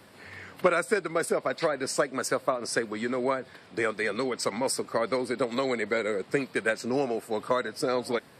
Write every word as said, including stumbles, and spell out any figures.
But I said to myself, I tried to psych myself out and say, well, you know what? They'll, they'll know it's a muscle car. Those that don't know any better think that that's normal for a car that sounds like